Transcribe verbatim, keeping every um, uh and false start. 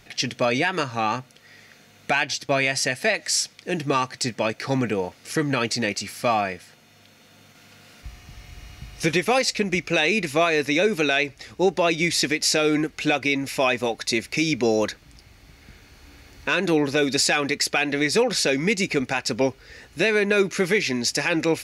manufactured by Yamaha, badged by S F X and marketed by Commodore from nineteen eighty-five. The device can be played via the overlay or by use of its own plug-in five octave keyboard. And although the sound expander is also MIDI compatible, there are no provisions to handle